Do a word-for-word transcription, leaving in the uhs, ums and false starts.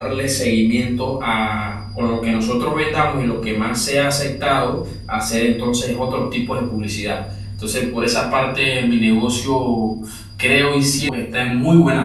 darle seguimiento a con lo que nosotros vendamos y lo que más sea aceptado, hacer entonces otro tipo de publicidad. Entonces por esa parte mi negocio creo y siempre está en muy buena